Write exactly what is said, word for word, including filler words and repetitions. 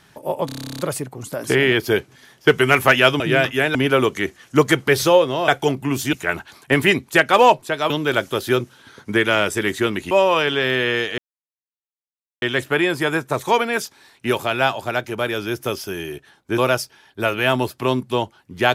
otra circunstancia. Sí, ese, ese penal fallado, ya, ya mira lo que, lo que pesó, ¿no? La conclusión. En fin, se acabó, se acabó de la actuación de la selección mexicana. El, eh, la experiencia de estas jóvenes y ojalá, ojalá que varias de estas eh, de horas las veamos pronto ya